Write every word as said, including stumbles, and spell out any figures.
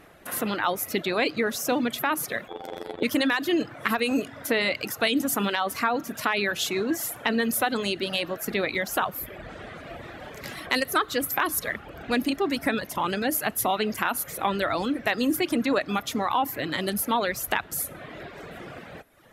someone else to do it, you're so much faster. You can imagine having to explain to someone else how to tie your shoes and then suddenly being able to do it yourself. And it's not just faster. When people become autonomous at solving tasks on their own, that means they can do it much more often and in smaller steps.